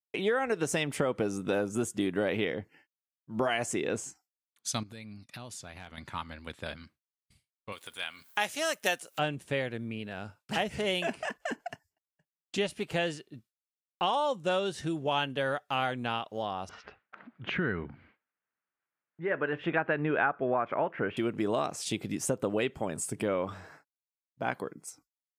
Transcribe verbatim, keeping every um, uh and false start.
You're under the same trope as, as this dude right here, Brassius. Something else I have in common with them, both of them. I feel like that's unfair to Mina. I think just because all those who wander are not lost. True. Yeah, but if she got that new Apple Watch Ultra, she would be lost. She could set the waypoints to go backwards.